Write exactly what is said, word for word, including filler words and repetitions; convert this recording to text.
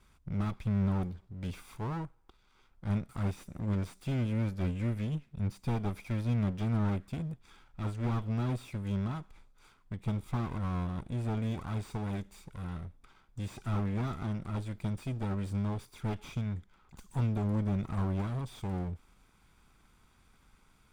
mapping node before, and I will still use the U V instead of using a generated. As we have nice U V map, we can uh, easily isolate uh, this area, and as you can see there is no stretching on the wooden area, so